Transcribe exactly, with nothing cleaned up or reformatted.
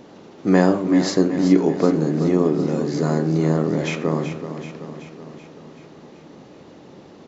Mel recently opened a new Lasagna restaurant.